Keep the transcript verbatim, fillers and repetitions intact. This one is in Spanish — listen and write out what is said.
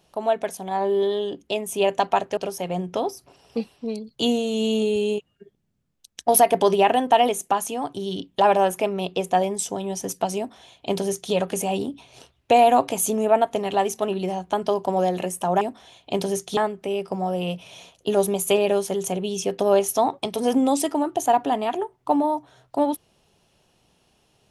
como el personal en cierta parte de otros eventos. Ujú. Y, o sea, que podía rentar el espacio y la verdad es que me está de ensueño ese espacio, entonces quiero que sea ahí, pero que sí no iban a tener la disponibilidad tanto como del restaurante, entonces cliente, como de los meseros, el servicio, todo esto. Entonces no sé cómo empezar a planearlo, cómo, cómo